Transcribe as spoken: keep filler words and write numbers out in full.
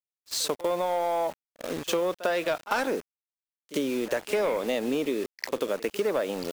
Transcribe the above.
そこの状態があるっていうだけをね見ることができればいいんです